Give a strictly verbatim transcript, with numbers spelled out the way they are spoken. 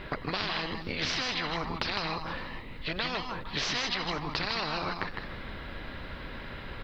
Mom, you said you wouldn't tell. You know, you said you wouldn't talk.